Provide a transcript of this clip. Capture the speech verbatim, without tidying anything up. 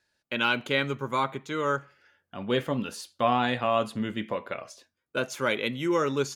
And I'm Cam the Provocateur. And we're from the Spy Hards Movie Podcast. That's right, and you are listening